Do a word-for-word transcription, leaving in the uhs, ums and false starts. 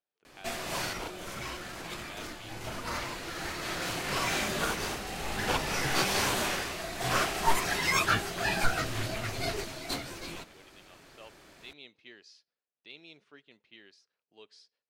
Dameon Pierce. Dameon freaking Pierce looks